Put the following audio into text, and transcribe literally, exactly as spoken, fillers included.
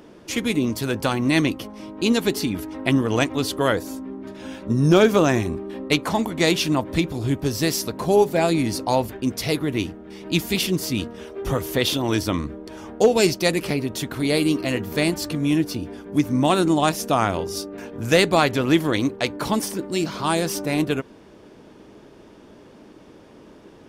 contributing to the dynamic, innovative and relentless growth. Novaland, a congregation of people who possess the core values of integrity, efficiency, professionalism, always dedicated to creating an advanced community with modern lifestyles, thereby delivering a constantly higher standard of